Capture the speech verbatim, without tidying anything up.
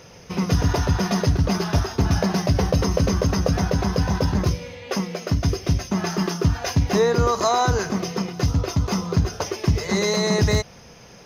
الخلق